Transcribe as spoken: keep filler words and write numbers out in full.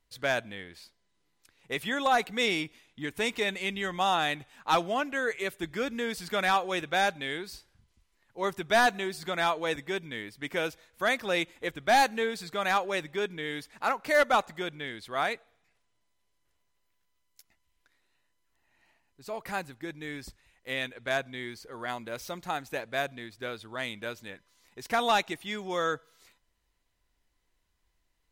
It's bad news. If you're like me, you're thinking in your mind, I wonder if the good news is going to outweigh the bad news, or if the bad news is going to outweigh the good news. Because, frankly, if the bad news is going to outweigh the good news, I don't care about the good news, right? There's all kinds of good news and bad news around us. Sometimes that bad news does reign, doesn't it? It's kind of like if you were